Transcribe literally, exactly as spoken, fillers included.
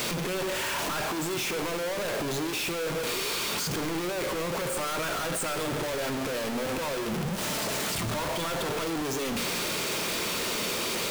acquisisce valore, acquisisce, come dire, comunque far alzare un po' le antenne. Poi porto un altro paio di esempi.